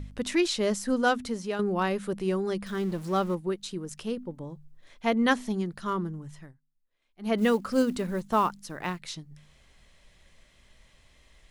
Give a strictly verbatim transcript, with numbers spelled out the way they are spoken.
Patricius, who loved his young wife with the only kind of love of which he was capable, had nothing in common with her, and had no clue to her thoughts or actions.